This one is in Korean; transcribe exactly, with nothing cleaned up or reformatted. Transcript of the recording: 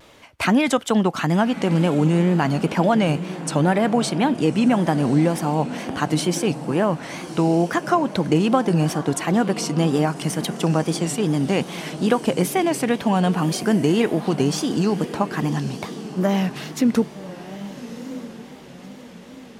당일 접종도 가능하기 때문에 오늘 만약에 병원에 전화를 해보시면 예비 명단에 올려서 받으실 수 있고요. 또 카카오톡, 네이버 등에서도 자녀 백신에 예약해서 접종받으실 수 있는데 이렇게 에스엔에스를 통하는 방식은 내일 오후 네 시 이후부터 가능합니다. 네, 지금 독